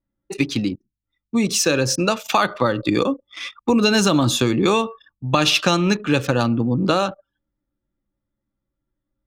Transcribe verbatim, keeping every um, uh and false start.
Vekiliydi. Bu ikisi arasında fark var diyor. Bunu da ne zaman söylüyor? Başkanlık referandumunda